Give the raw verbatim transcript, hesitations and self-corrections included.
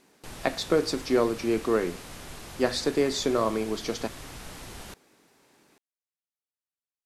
Experts of geology agree. Yesterday's tsunami was just a